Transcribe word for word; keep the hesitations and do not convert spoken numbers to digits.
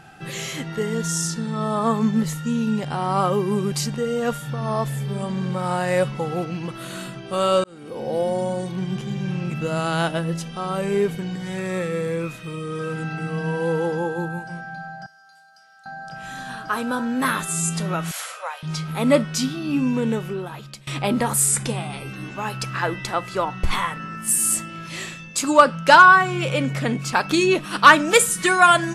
There's something out there far from my home, a longing that I've never known. I'm a master of fright and a demon of light, and I'll scare you right out of your pants. To a guy in Kentucky, I'm Mister Un-